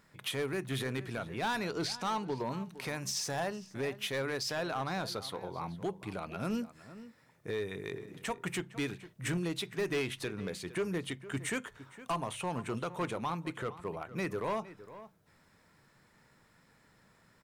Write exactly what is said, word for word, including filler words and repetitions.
çevre düzeni planı, yani İstanbul'un kentsel ve çevresel anayasası olan bu planın Ee, çok küçük bir cümlecikle değiştirilmesi. Cümlecik küçük ama sonucunda kocaman bir köprü var. Nedir o?